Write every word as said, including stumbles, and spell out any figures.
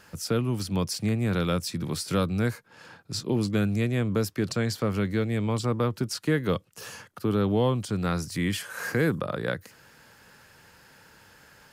w celu wzmocnienia relacji dwustronnych z uwzględnieniem bezpieczeństwa w regionie Morza Bałtyckiego, które łączy nas dziś chyba jak